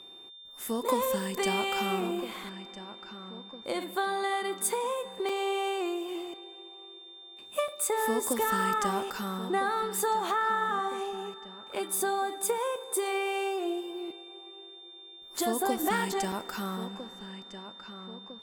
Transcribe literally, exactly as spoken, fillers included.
Vocalfy dot com. If I let it take me into the sky, now I'm so high, it's so addicting. Just like magic. Vocalfy dot com.